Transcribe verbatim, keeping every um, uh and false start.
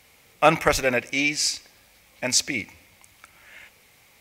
unprecedented ease and speed.